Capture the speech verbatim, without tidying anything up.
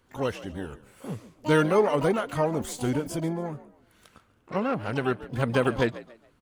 question here. Hmm. They're no, are they not calling them students anymore? I don't know. I've never, I've never paid